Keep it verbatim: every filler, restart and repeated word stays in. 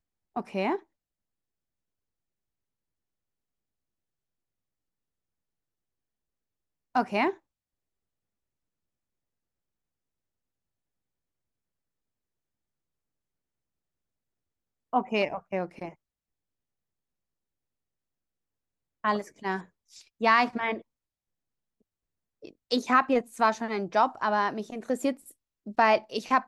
Okay. Okay. Okay, okay, okay. Alles klar. Ja, ich meine, ich habe jetzt zwar schon einen Job, aber mich interessiert es, weil ich habe